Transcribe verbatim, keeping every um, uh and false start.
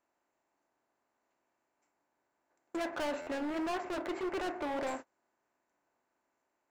Я кашляю, мне насморк и температура.